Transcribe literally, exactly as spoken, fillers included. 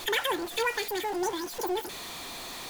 I'm not going. I walk back to my home in the neighborhood because nothing.